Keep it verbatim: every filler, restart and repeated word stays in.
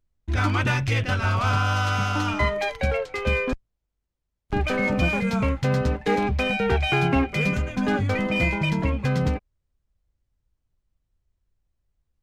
Kamada kedalawa.